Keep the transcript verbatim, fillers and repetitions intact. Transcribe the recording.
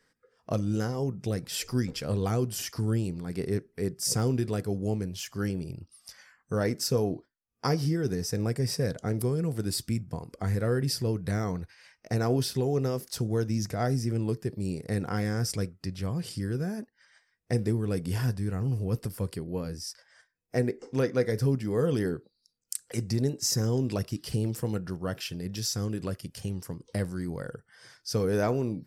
a loud like screech, a loud scream, like it it sounded like a woman screaming, right? So I hear this, and like I said, I'm going over the speed bump. I had already slowed down, and I was slow enough to where these guys even looked at me, and I asked, like, did y'all hear that? And they were like, yeah, dude, I don't know what the fuck it was. And like like I told you earlier, it didn't sound like it came from a direction. It just sounded like it came from everywhere. So that one